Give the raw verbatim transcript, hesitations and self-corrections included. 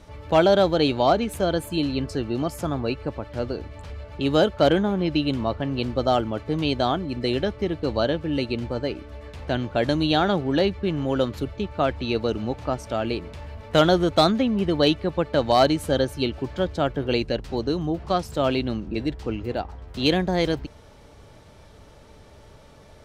பலர் அவரை வாரிசு அரசியல் என்று விமர்சனம் வைக்கப்பட்டது. இவர் கருணாநிதியின் மகன் என்பதால் மட்டுமேதான் இந்த இடத்திற்கு வரவில்லை என்பதை தன் கடுமையான உழைப்பின் மூலம் சுட்டிக்காட்டியவர் மு க ஸ்டாலின். தனது தந்தை மீது வைக்கப்பட்ட வாரிசு அரசியல் குற்றச்சாட்டுகளை தற்போது மு க ஸ்டாலினும் எதிர்கொள்கிறார். இரண்டாயிரத்தி